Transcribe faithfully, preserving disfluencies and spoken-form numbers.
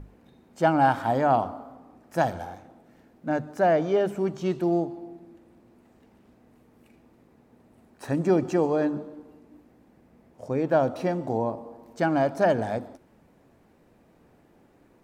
将来还要再来。那在耶稣基督成就救恩，回到天国，将来再来，